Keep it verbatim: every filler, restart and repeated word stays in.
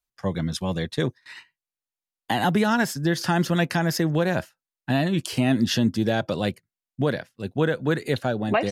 program as well there too. And I'll be honest, there's times when I kind of say, what if? And I know you can't and shouldn't do that, but like, what if? Like, what if, what if I went Life's